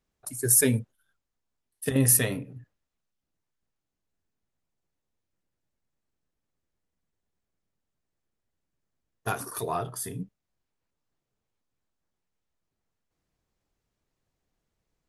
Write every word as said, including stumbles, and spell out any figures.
Sim, sim, sim. Ah, claro que sim.